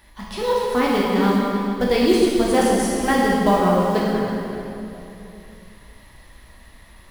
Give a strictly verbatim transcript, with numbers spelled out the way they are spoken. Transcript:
I cannot find it now, but I used to possess a splendid bottle of liquor.